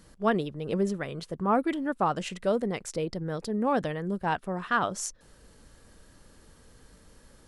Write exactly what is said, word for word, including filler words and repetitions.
One evening it was arranged that Margaret and her father should go the next day to Milton Northern and look out for a house.